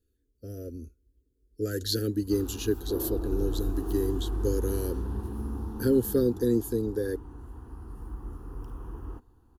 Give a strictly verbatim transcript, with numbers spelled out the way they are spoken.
um, like zombie games and shit, because I fucking love zombie games. But um, I haven't found anything that